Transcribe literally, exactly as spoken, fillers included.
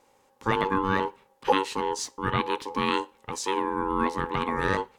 Play number one, Patience. What I do today, I see the rules of later on.